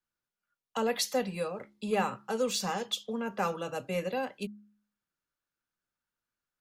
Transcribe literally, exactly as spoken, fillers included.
A l'exterior hi ha adossats una taula de pedra i